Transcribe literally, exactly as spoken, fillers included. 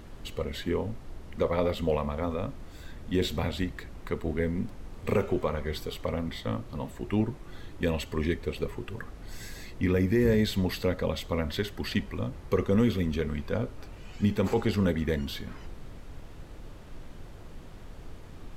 expressió, de vegades molt amagada, i és bàsic que puguem recuperar aquesta esperança en el futur i en els projectes de futur. I la idea és mostrar que l'esperança és possible, però que no és la ingenuïtat, ni tampoc és una evidència.